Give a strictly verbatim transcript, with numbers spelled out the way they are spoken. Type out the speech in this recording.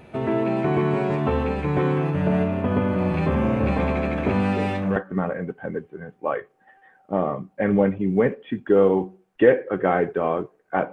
Correct amount of independence in his life. Um, and when he went to go get a guide dog